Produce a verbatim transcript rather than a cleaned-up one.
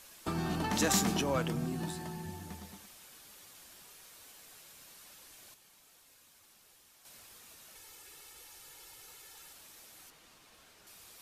Just enjoy the music.